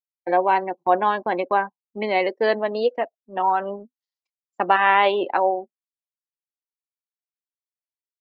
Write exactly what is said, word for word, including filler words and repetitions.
แต่ละวันน่ะขอนอนก่อนดีกว่า เหนื่อยเหลือเกินวันนี้ก็นอนสบายเอา